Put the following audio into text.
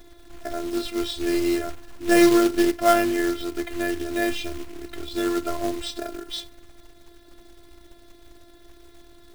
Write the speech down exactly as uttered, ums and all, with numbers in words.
And this was the, uh, they were the pioneers of the Canadian nation because they were the homesteaders.